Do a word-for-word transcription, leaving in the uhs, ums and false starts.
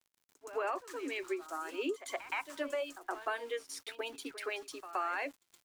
Welcome everybody to Activate Abundance twenty twenty-five